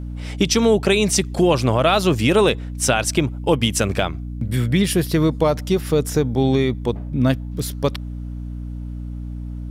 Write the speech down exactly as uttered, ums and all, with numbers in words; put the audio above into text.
І чому українці кожного разу вірили царським обіцянкам? В більшості випадків це були спадкові